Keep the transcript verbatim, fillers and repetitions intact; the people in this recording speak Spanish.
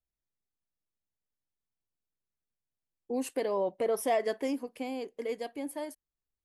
Ush, pero, pero, o sea, ya te dijo que ella piensa eso.